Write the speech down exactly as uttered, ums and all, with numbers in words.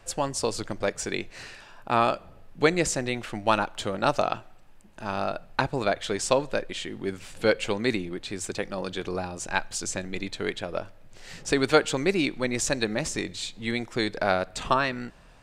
That's one source of complexity. Uh, when you're sending from one app to another, uh, Apple have actually solved that issue with Virtual MIDI, which is the technology that allows apps to send MIDI to each other. See, with Virtual MIDI, when you send a message, you include a time